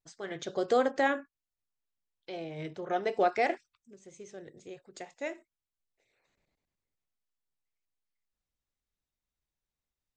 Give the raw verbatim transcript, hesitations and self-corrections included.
Bueno, chocotorta, eh, turrón de cuáquer, no sé si, son- si escuchaste.